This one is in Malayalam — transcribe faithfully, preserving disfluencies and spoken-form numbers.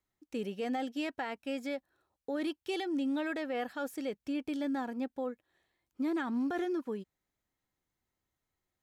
തിരികെ നൽകിയ പാക്കേജ് ഒരിക്കലും നിങ്ങളുടെ വെയർഹൗസിൽ എത്തിയിട്ടില്ലെന്ന് അറിഞ്ഞപ്പോൾ ഞാൻ അമ്പരന്നുപോയി.